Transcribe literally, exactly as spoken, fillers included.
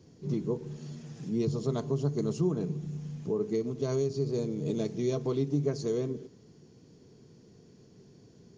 Y esas son las cosas que nos unen, porque muchas veces en, en la actividad política se ven